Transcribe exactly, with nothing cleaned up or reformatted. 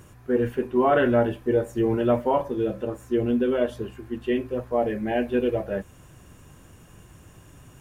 Per effettuare la respirazione la forza della trazione deve essere sufficiente a far emergere la testa.